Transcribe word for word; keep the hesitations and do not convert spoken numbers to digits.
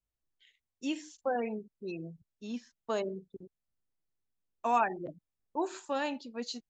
E funk, e funk. Olha, o funk, vou te